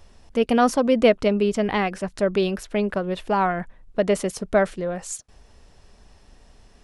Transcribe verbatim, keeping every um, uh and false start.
They can also be dipped in beaten eggs after being sprinkled with flour, but this is superfluous.